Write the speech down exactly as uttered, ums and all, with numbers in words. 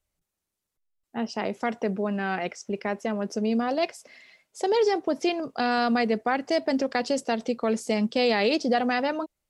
Așa, e foarte bună explicația. Mulțumim, Alex. Să mergem puțin uh, mai departe, pentru că acest articol se încheie aici, dar mai avem